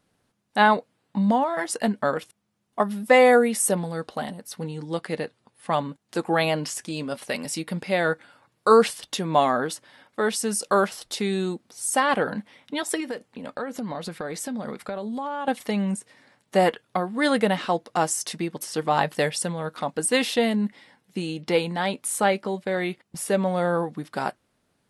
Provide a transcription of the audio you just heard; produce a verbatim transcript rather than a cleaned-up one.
Now, Mars and Earth are very similar planets when you look at it from the grand scheme of things. You compare Earth to Mars versus Earth to Saturn, and you'll see that, you know, Earth and Mars are very similar. We've got a lot of things that are really going to help us to be able to survive there. Similar composition, the day-night cycle very similar. We've got